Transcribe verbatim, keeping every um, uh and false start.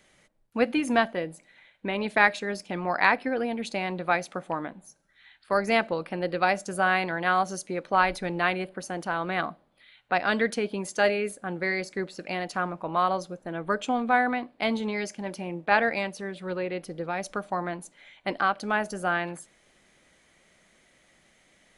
With these methods, manufacturers can more accurately understand device performance. For example, can the device design or analysis be applied to a ninetieth percentile male? By undertaking studies on various groups of anatomical models within a virtual environment, engineers can obtain better answers related to device performance and optimize designs